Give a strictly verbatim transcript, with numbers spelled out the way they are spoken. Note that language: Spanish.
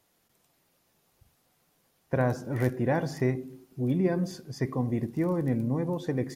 Tras retirarse, Williams se convirtió en el nuevo seleccionador